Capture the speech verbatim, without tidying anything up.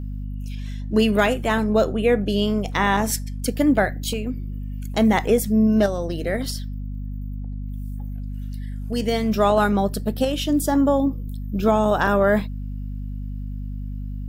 We write down what we are being asked to convert to, and that is milliliters. We then draw our multiplication symbol, draw our